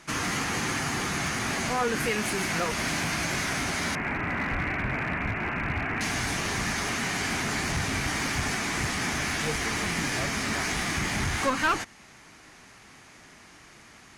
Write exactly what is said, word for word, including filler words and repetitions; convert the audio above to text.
All the fences blocked. Go help.